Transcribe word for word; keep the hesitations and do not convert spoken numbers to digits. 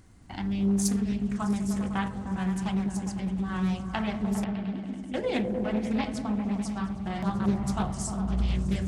And then someone commented about around tenancies with my, oh yeah, really, when the next one, the next one, uh, on the top, somebody